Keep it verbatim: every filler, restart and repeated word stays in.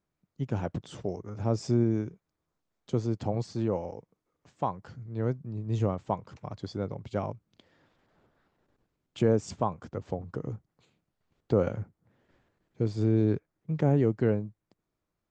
一个还不错的，它是就是同时有 funk，你会你你喜欢 funk 吗？就是那种比较 jazz funk 的风格。对，就是应该有个人